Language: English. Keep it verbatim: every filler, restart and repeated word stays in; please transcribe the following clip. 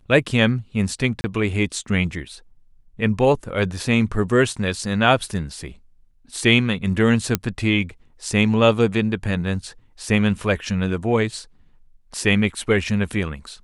Like him, he instinctively hates strangers. In both are the same perverseness and obstinacy, same endurance of fatigue, same love of independence, same inflection of the voice, same expression of feelings.